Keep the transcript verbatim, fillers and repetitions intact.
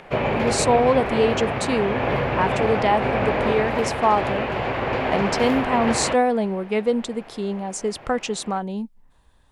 He was sold at the age of two, after the death of the peer his father, and ten pounds sterling were given to the king as his purchase money.